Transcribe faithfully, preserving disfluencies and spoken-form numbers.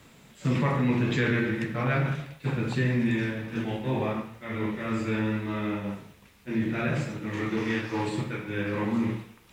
Sunt foarte multe cereri digitale. Cetățeni din Moldova care lucrează în, în Italia, sunt în jur de o mie două sute de români